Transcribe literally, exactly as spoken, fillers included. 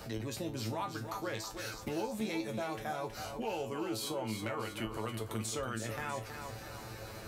His name is Robert Christ, bloviate about how, well, there is some merit to parental concern and how